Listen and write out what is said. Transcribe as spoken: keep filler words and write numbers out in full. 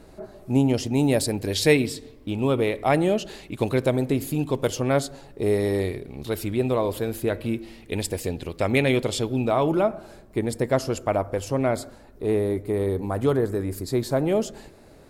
niños y niñas entre seis y nueve años y concretamente hay cinco personas eh, recibiendo la docencia aquí en este centro. También hay otra segunda aula, que en este caso es para personas eh, que, mayores de dieciséis años,